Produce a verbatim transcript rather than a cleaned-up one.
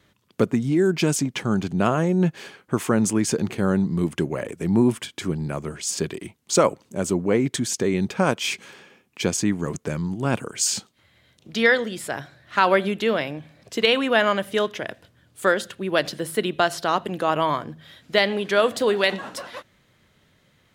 But the year Jessie turned nine, her friends Lisa and Karen moved away. They moved to another city. So, as a way to stay in touch, Jessie wrote them letters. Dear Lisa, how are you doing? Today we went on a field trip. First, we went to the city bus stop and got on. Then we drove till we went...